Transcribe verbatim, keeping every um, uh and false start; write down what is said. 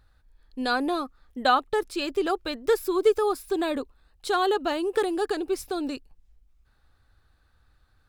నాన్నా, డాక్టర్ చేతిలో పెద్ద సూదితో వస్తున్నాడు. చాలా భయంకరంగా కనిపిస్తోంది.